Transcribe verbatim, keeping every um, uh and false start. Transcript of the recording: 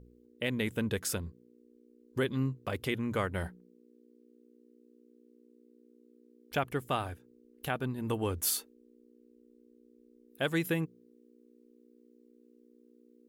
and Nathan Dixon. Written by Caden Gardner. Chapter five. Cabin in the Woods. Everything